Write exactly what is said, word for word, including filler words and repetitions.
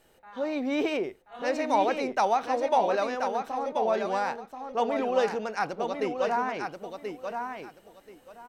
เฮ้ยพี่ไม่ใช่หมอก็จริงแต่ว่าเขาก็บอกไว้แล้วแต่ว่าเขาก็บอกไว้ว่าเราไม่รู้เลยคือมันอาจจะปกติก็ได้อาจจะปกติก็ได้